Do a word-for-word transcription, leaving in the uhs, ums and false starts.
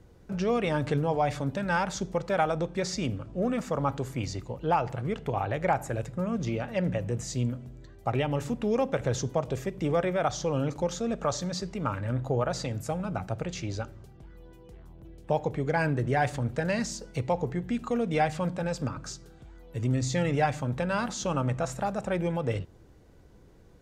Maggiori, anche il nuovo iPhone X R supporterà la doppia SIM, una in formato fisico, l'altra virtuale grazie alla tecnologia Embedded SIM. Parliamo al futuro perché il supporto effettivo arriverà solo nel corso delle prossime settimane, ancora senza una data precisa. Poco più grande di iPhone X S e poco più piccolo di iPhone X S Max. Le dimensioni di iPhone X R sono a metà strada tra i due modelli.